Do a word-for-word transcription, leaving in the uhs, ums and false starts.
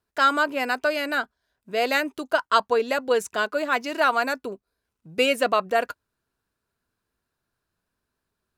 कामाक येना तो येना, वेल्यान तुका आपयल्ल्या बसकांकय हाजीर रावना तूं. बेजबाबदार